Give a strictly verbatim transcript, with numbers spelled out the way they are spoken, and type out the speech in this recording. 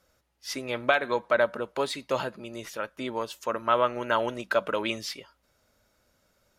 Sin embargo, para propósitos administrativos formaban una única provincia.